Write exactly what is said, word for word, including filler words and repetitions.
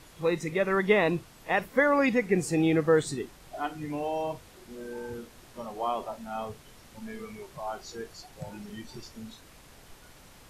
played together again at Fairleigh Dickinson University. Anthony Moore, we've gone a while back now, or maybe when we were five, six, in the youth systems.